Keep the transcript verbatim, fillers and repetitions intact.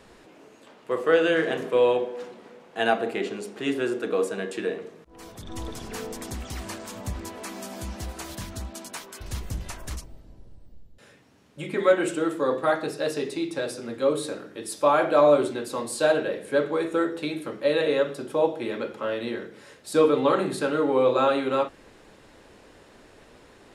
For further info and applications, please visit the Go Center today. You can register for a practice S A T test in the Go Center. It's five dollars and it's on Saturday, February thirteenth from eight A M to twelve P M at Pioneer. Sylvan Learning Center will allow you an opportunity